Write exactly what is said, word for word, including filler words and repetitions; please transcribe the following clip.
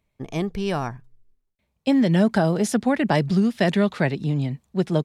N P R. In the NoCo is supported by Blue Federal Credit Union with local